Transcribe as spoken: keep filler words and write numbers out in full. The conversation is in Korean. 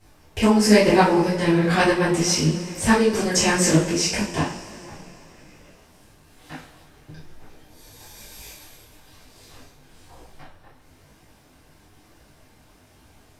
평소에 내가 먹는 양을 가늠한 듯이 삼 인분을 자연스럽게 시켰다.